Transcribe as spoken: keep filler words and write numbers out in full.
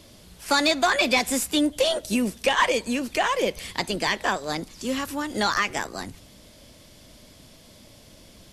Funny, don't it? That's a stink think. You've got it. You've got it. I think I got one. Do you have one? No, I got one.